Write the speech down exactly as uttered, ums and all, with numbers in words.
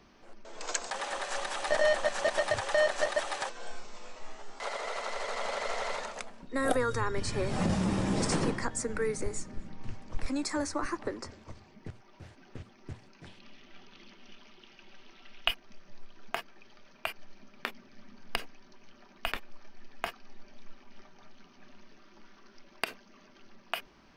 No real damage here, just a few cuts and bruises. Can you tell us what happened?